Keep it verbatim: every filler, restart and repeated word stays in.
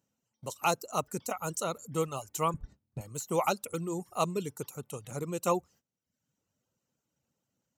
ብቕዓት ኣብ ክትዕ ኣንጻር ዶናልድ ትራምፕ ናይ ምስትውዓል ጥዕንኡ ኣብ ምልክት ሕቶ ድሕሪ ምእታው